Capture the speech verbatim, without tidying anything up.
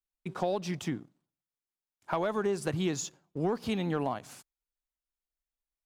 He called you to, however it is that He is working in your life,